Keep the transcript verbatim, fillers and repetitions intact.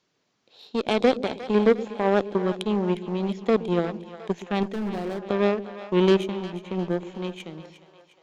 He added that he looks forward to working with Minister Dion to strengthen bilateral relations between both nations.